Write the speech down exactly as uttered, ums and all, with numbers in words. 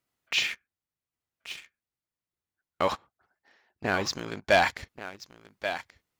Oh, now he's moving back. Now he's moving back.